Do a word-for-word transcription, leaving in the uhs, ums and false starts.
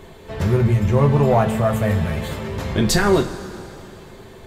They're going to be enjoyable to watch for our fan base. And talent